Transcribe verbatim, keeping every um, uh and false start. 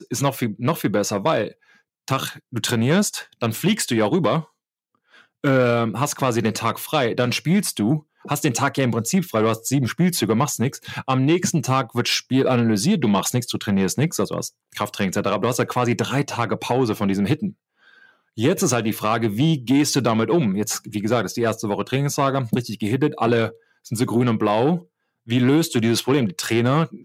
ist noch viel, noch viel besser, weil Tag, du trainierst, dann fliegst du ja rüber, äh, hast quasi den Tag frei, dann spielst du, hast den Tag ja im Prinzip frei, du hast sieben Spielzüge, machst nichts. Am nächsten Tag wird Spiel analysiert, du machst nichts, du trainierst nichts, also hast Krafttraining et cetera. Aber du hast ja quasi drei Tage Pause von diesem Hitten. Jetzt ist halt die Frage, wie gehst du damit um? Jetzt, wie gesagt, ist die erste Woche Trainingslager, richtig gehittet, alle sind so grün und blau. Wie löst du dieses Problem? Die Trainer